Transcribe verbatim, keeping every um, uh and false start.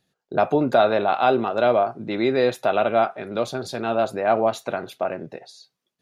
La punta de la Almadraba divide esta larga en dos ensenadas de aguas transparentes.